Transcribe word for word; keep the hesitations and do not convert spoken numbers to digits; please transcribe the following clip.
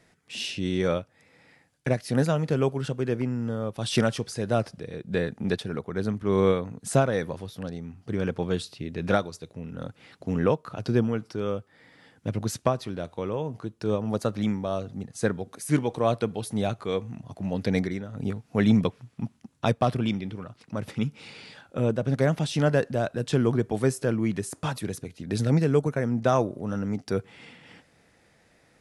și uh, reacționez la anumite locuri și apoi devin uh, fascinat și obsedat de, de, de cele locuri. De exemplu, Sarajevo a fost una din primele povești de dragoste cu un, uh, cu un loc. Atât de mult uh, mi-a plăcut spațiul de acolo, încât uh, am învățat limba bine, serbo, sârbo-croată, bosniacă, acum montenegrină. E o limbă, ai patru limbi dintr-una, cum ar fi. Uh, dar pentru că eram fascinat de, de, de acel loc, de povestea lui, de spațiul respectiv. Deci sunt anumite locuri care îmi dau un anumit... Uh,